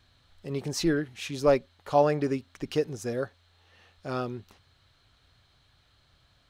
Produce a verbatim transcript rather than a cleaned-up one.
And you can see her, she's like calling to the, the kittens there. Um,